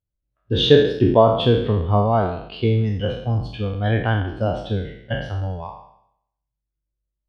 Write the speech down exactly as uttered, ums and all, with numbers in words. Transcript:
The ship's departure from Hawaii came in response to a maritime disaster at Samoa.